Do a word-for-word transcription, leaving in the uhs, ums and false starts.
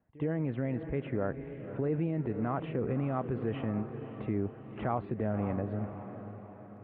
During his reign as patriarch, Flavian did not show any opposition to Chalcedonianism.